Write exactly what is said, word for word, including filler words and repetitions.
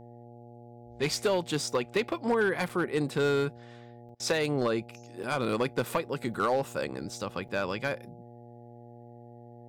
They still just, like, they put more effort into saying, like, I don't know, like the fight like a girl thing and stuff like that. Like, I...